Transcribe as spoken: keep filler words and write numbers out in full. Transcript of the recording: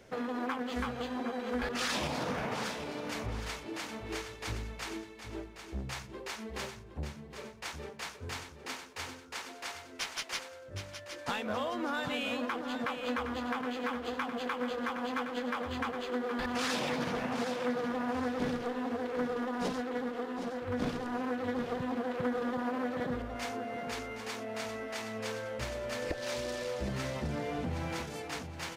I'm home, honey.